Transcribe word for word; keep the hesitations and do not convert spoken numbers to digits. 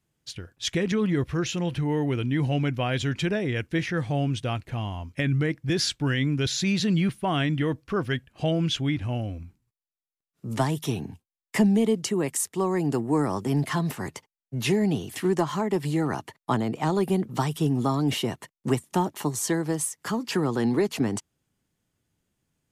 Schedule your personal tour with a new home advisor today at Fisher Homes dot com and make this spring the season you find your perfect home sweet home. Viking, committed to exploring the world in comfort. Journey through the heart of Europe on an elegant Viking longship with thoughtful service, cultural enrichment,